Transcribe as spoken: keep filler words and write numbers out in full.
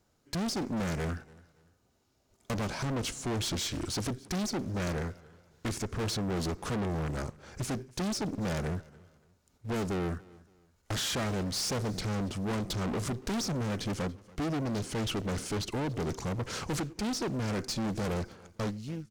It doesn't matter about how much force is used. If it doesn't matter if the person was a criminal or not. If it doesn't matter whether I shot him seven times one time, or if it doesn't matter to you if I beat him in the face with my fist or a billy club, or if it doesn't matter to you that a, a youth